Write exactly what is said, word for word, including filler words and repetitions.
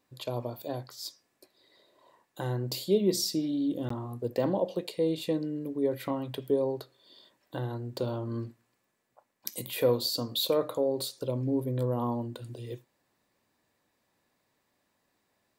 JavaFX. And here you see uh, the demo application we are trying to build, and um, it shows some circles that are moving around, and they